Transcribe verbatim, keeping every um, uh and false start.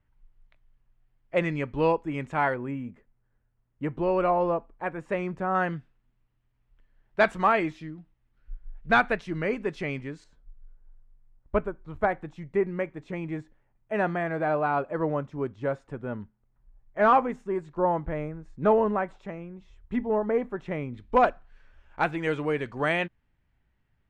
and then you blow up the entire league. You blow it all up at the same time. That's my issue. Not that you made the changes, but the, the fact that you didn't make the changes in a manner that allowed everyone to adjust to them. And obviously it's growing pains. No one likes change. People are made for change. But I think there's a way to grand